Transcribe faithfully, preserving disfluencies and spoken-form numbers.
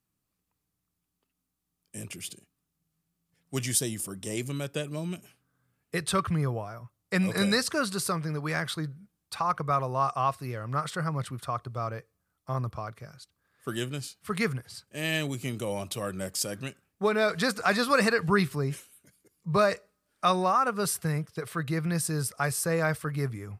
Interesting. Would you say you forgave him at that moment? It took me a while. And okay. and this goes to something that we actually talk about a lot off the air. I'm not sure how much we've talked about it on the podcast. Forgiveness? Forgiveness. And we can go on to our next segment. Well, no, just I just want to hit it briefly. But a lot of us think that forgiveness is, I say I forgive you.